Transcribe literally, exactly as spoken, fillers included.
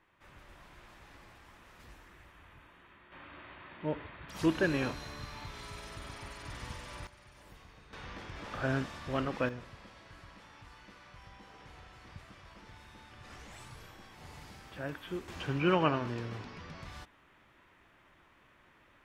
어? 롯데네요. 과연 뭐가 나올까요? 자, X 전준호가 나오네요.